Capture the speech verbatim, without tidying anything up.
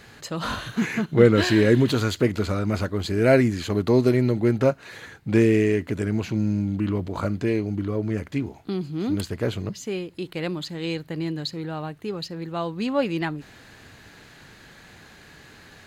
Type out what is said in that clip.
Bueno, sí, hay muchos aspectos además a considerar y sobre todo teniendo en cuenta de que tenemos un Bilbao pujante, un Bilbao muy activo, uh-huh. en este caso, ¿no? Sí, y queremos seguir teniendo ese Bilbao activo, ese Bilbao vivo y dinámico.